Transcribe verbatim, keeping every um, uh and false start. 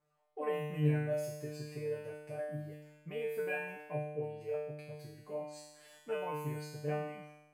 och miljömässigt resulterar detta i mer förbränning av olja och naturgas. Men varför just förbränning?